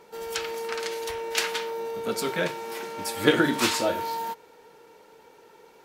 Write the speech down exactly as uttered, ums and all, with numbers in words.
But that's okay. It's very precise.